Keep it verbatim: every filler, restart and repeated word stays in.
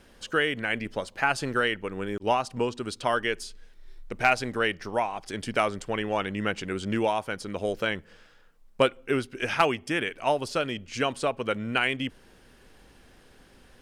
grade, ninety plus passing grade. But when he lost most of his targets, the passing grade dropped in two thousand twenty-one. And you mentioned it was a new offense and the whole thing. But it was how he did it. All of a sudden, he jumps up with a ninety.